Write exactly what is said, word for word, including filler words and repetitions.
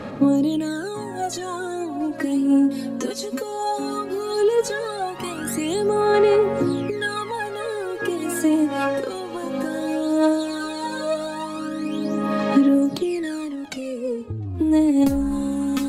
और ना जाऊं कहीं तुझको भूल जाऊं, कैसे माने ना माना कैसे तू बता। रुके ना रुके नैना